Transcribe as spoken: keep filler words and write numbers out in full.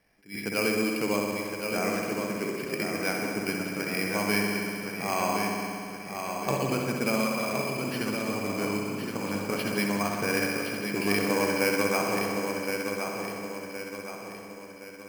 kteří se dali vyučovat, zároveň byli určitě i nějakou byli na straně Jihlavy a ale obecně teda už jenom z toho mobilu, samozřejmě strašně zajímavá série, protože Jihlava vyhraje dva zápasy,